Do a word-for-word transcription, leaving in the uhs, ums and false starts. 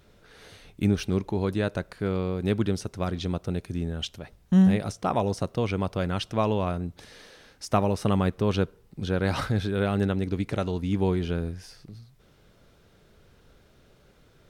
inú šnúrku hodia, tak nebudem sa tváriť, že ma to niekedy nenaštve. Mm. Hej? A stávalo sa to, že ma to aj naštvalo a stávalo sa nám aj to, že, že, reálne, že reálne nám niekto vykradol vývoj, že